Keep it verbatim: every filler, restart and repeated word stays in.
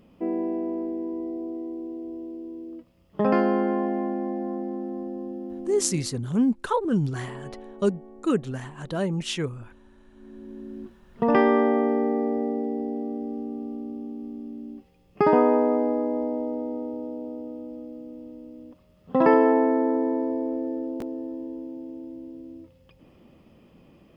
This is an uncommon lad, a good lad, I'm sure.